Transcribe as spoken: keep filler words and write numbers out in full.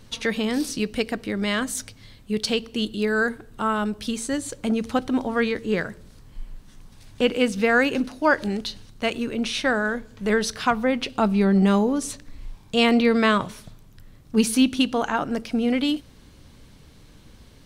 Your hands, you pick up your mask, you take the ear um, pieces and you put them over your ear. It is very important that you ensure there's coverage of your nose and your mouth. We see people out in the community